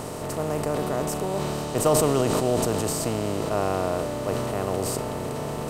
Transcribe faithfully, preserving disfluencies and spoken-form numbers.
when they go to grad school. It's also really cool to just see uh, like panels